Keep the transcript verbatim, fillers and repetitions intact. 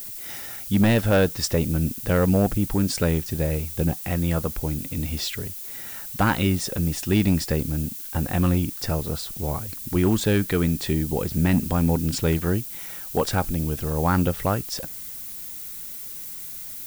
You may have heard the statement, there are more people enslaved today than at any other point in history. That is a misleading statement, and Emily tells us why. We also go into what is meant by modern slavery, what's happening with Rwanda flights.